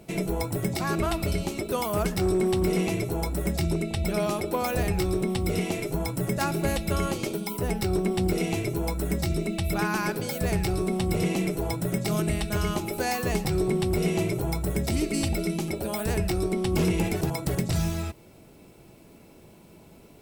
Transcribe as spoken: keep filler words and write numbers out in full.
àmọ́ mi tàn ọ́ lò yọ̀pọ̀ rẹ̀ lò táfẹ́ tán ilẹ̀ lò fàmí rẹ̀ lò yọ̀nẹ̀ náà fẹ́lẹ̀ lò bíbí mi tàn rẹ̀ lò.